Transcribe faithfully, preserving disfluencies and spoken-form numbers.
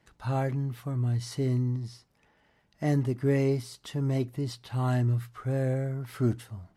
pardon for my sins, and the grace to make this time of prayer fruitful.